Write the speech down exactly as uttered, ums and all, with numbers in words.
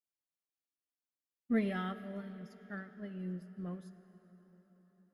Ryavallen is currently used mostly.